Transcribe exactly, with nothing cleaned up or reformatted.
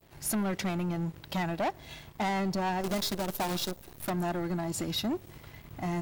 similar training in Canada, and uh, eventually got a fellowship from that organization. And